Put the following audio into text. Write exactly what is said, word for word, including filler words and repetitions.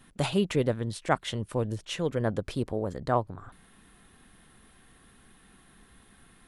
The hatred of instruction for the children of the people was a dogma.